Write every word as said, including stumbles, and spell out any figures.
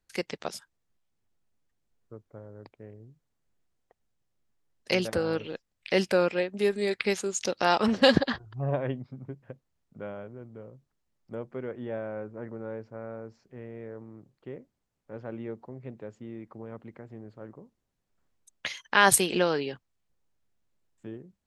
¿Qué te pasa? Total, ok. El torre. Nice. El torre. Dios mío, qué susto. Ah. Ay, no, no, no. No, pero ¿y has, alguna vez has, em, qué? ¿Has salido con gente así como de aplicaciones o algo? Ah, sí, lo odio. ¿Sí?